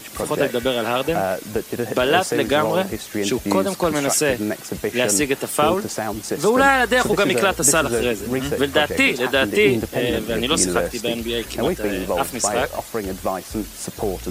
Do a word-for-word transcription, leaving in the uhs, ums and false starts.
לפחות לדבר על הרדן, בלט לגמרי שהוא קודם כל מנסה להשיג את הפאול, ואולי על הדרך הוא גם נקלט הסל אחרי זה. ולדעתי, לדעתי, ואני לא שיחקתי ב-אן בי איי כמעט אף משחק,